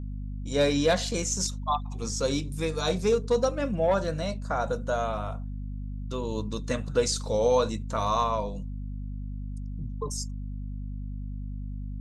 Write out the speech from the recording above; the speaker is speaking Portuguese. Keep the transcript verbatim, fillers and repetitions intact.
E aí achei esses quadros. Aí veio, aí veio toda a memória, né, cara, da, do, do tempo da escola e tal.